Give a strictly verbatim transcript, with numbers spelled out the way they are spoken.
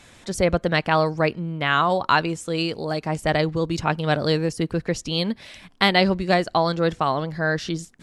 To say about the Met Gala right now, obviously, like I said, I will be talking about it later this week with Christine, and I hope you guys all enjoyed following her. She's